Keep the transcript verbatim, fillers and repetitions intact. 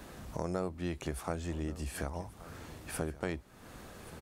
On a oublié que les fragiles et les différents, il ne fallait pas être